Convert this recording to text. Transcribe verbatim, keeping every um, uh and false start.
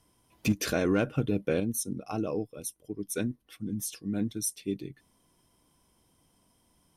Die drei Rapper der Band sind alle auch als Produzenten von Instrumentals tätig.